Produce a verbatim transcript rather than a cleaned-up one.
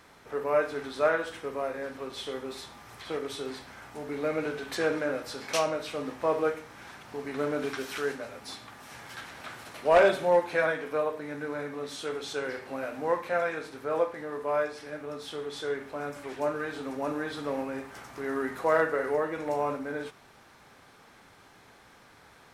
provides or desires to provide ambulance service services will be limited to ten minutes, and comments from the public will be limited to three minutes. Why is Morrow County developing a new ambulance service area plan? Morrow County is developing a revised ambulance service area plan for one reason and one reason only. We are required by Oregon law and administration